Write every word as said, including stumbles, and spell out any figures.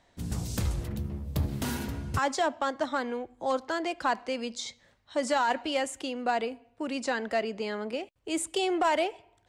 ਅੱਜ ਆਪਾਂ ਤੁਹਾਨੂੰ ਔਰਤਾਂ ਦੇ ਖਾਤੇ ਵਿੱਚ हज़ार रुपया स्कीम बारे पूरी जानकारी देवांगे। इस स्कीम बारे